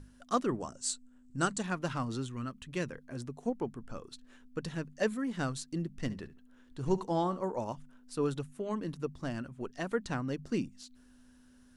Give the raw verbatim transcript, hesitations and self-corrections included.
Other was, not to have the houses run up together, as the corporal proposed, but to have every house independent, to hook on or off, so as to form into the plan of whatever town they pleased.